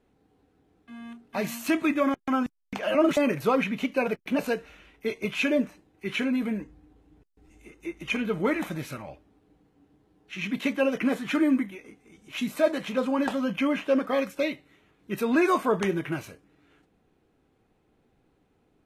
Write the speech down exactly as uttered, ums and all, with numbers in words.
I simply don't understand. I don't understand it. Zohar should be kicked out of the Knesset. It, it shouldn't. It shouldn't even. It, it shouldn't have waited for this at all. She should be kicked out of the Knesset. It shouldn't even be. She said that she doesn't want Israel as a Jewish democratic state. It's illegal for her to be in the Knesset.